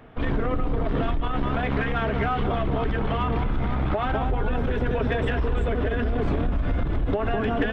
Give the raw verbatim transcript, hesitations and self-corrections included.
Χρόνο μπροστά μας μέχρι αργά το απόγευμα. Πάρα πολλές τις υποσχέσεις συμμετοχές, μοναδικές.